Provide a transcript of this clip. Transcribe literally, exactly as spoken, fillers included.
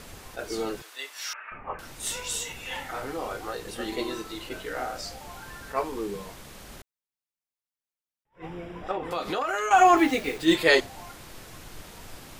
Everyone. I don't know, it might, so you can use it to kick your ass. Probably will. Oh fuck, no, no, no, I don't want to be D K! D K!